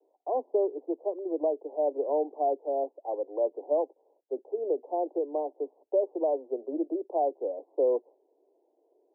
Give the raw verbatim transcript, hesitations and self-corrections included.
Also, if your company would like to have their own podcast, I would love to help. The team at Content Monster specializes in B two B podcasts, so